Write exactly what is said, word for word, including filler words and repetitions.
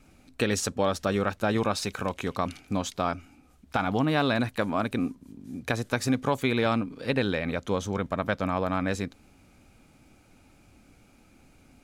kelissä puolestaan jyrähtää Jurassic Rock, joka nostaa tänä vuonna jälleen ehkä ainakin käsittääkseni profiiliaan edelleen ja tuo suurimpana vetona olenaan esiin